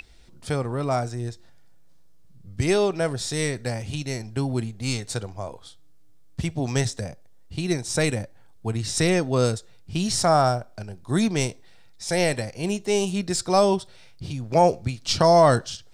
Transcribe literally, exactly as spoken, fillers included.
fail to realize is Bill never said that he didn't do what he did to them hoes. People miss that. He didn't say that. What he said was he signed an agreement saying that anything he disclosed, he won't be charged